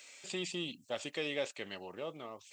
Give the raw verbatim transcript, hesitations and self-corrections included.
Sí, sí, así que digas que me aburrió, no.